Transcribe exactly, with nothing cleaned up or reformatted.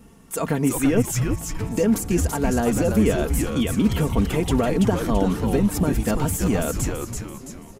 Organisiert, Dembskis allerlei serviert. Ihr Mietkoch und Caterer im Dachraum, wenn's mal wieder passiert.